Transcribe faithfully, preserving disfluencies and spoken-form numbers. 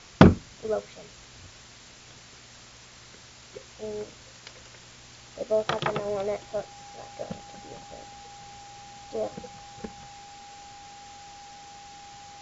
lotion. And they both have the no on it, so it's not going to be a thing. Yeah.